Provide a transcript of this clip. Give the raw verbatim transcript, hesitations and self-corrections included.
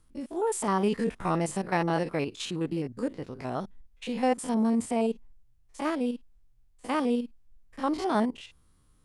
Before Sally could promise her grandmother Great she would be a good little girl, she heard someone say, "Sally, Sally, come to lunch."